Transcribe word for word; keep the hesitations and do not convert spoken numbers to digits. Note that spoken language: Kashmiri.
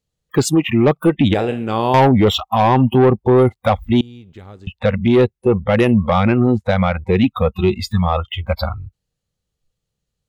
قسمٕچ لۄکٕٹ یلہٕ ناو یۄس عام طور پٲٹھۍ تفریح، جہازٕچ تربیت تہٕ بڑٮ۪ن بانن ہٕنٛز تیماردٲری خٲطرٕ استعمال چھِ گژھان۔